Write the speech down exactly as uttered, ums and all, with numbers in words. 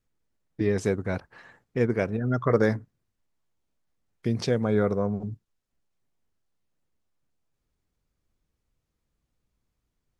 Sí, es Edgar. Edgar, ya me acordé. Pinche mayordomo.